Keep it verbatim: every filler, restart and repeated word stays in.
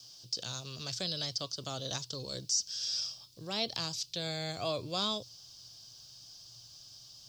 Um, my friend and I talked about it afterwards. Right after, or while